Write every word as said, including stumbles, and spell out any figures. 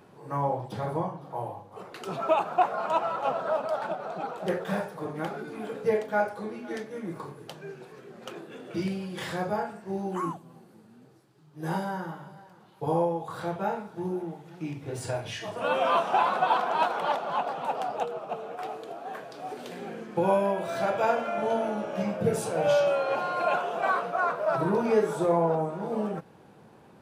No, Chavon? Oh. دقت کن دقت کنی گریه میکنه. بی خبر بود نه با خبر بود این پسر شد. با خبر بود این پسر شد. روی زانو